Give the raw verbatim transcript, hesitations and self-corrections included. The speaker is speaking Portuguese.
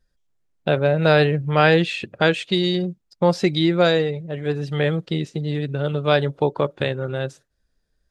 É verdade, mas acho que conseguir vai, às vezes mesmo que se endividando, vale um pouco a pena, né?